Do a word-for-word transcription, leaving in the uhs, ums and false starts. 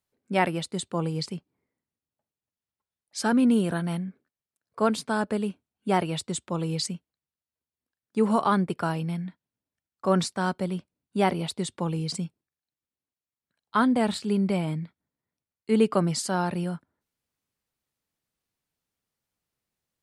järjestyspoliisi. Sami Niiranen, konstaapeli, järjestyspoliisi. Juho Antikainen, konstaapeli, järjestyspoliisi. Anders Lindén, ylikomissaario,